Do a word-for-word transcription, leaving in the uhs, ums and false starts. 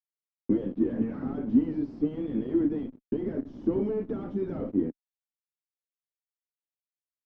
Yeah, yeah, you know how Jesus sinned and everything. They got so many doctrines out here.